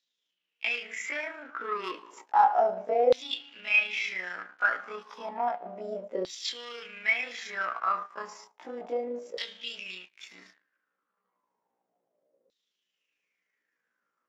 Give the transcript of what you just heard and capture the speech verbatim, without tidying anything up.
Exam grades are a valid measure, but they cannot be the sole measure of a student's ability.